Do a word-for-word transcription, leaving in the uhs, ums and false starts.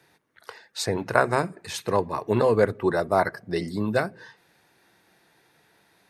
Centrada es troba una obertura d'arc de llinda.